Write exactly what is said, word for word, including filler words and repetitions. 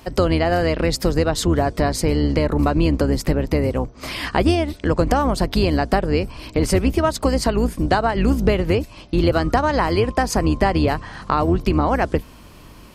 tonelada de restos de basura tras el derrumbamiento de este vertedero. Ayer, lo contábamos aquí en la tarde, el Servicio Vasco de Salud daba luz verde y levantaba la alerta sanitaria a última hora.